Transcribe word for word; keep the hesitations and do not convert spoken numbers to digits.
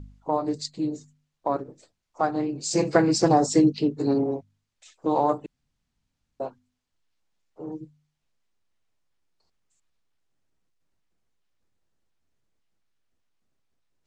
college की और financial condition ऐसे ही ठीक नहीं है, तो और तो